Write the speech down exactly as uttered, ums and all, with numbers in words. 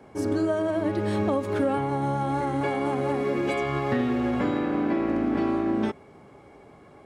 Blood of Christ.